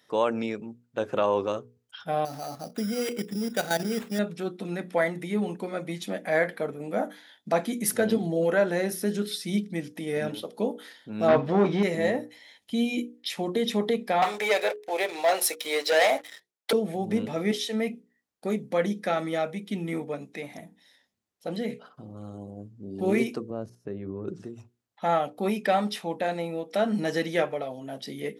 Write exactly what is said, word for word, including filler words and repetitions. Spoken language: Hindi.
कौन नहीं रख रहा होगा। हाँ, हाँ, हाँ, तो ये इतनी कहानी है इसमें अब जो तुमने पॉइंट दिए उनको मैं बीच में ऐड कर दूँगा। बाकी इसका जो हुँ। मोरल है, इससे जो सीख मिलती है हम हुँ। सबको अ, हुँ। वो ये है हुँ। कि छोटे-छोटे काम भी अगर पूरे मन से किए जाएँ, तो वो भी हुँ। भविष्य में कोई बड़ी कामयाबी की नींव बनते हैं। समझे? हाँ, ये कोई तो बात सही बोल दी। हाँ, कोई काम छोटा नहीं होता, नज़रिया बड़ा होना चाहिए।